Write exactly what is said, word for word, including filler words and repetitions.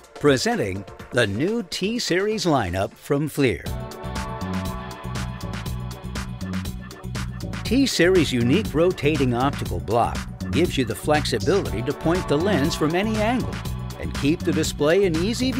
Presenting the new T-Series lineup from Fleer. T-Series' unique rotating optical block gives you the flexibility to point the lens from any angle and keep the display in easy view.